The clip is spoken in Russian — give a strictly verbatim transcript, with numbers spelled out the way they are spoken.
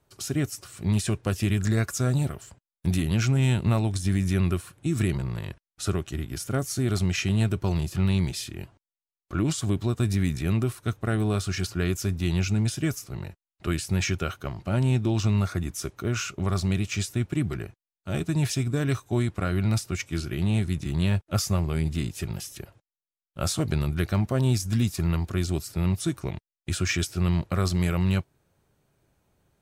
средств несет потери для акционеров. Денежные, налог с дивидендов, и временные, сроки регистрации и размещения дополнительной эмиссии. Плюс выплата дивидендов, как правило, осуществляется денежными средствами, то есть на счетах компании должен находиться кэш в размере чистой прибыли, а это не всегда легко и правильно с точки зрения ведения основной деятельности. Особенно для компаний с длительным производственным циклом и существенным размером необходимости.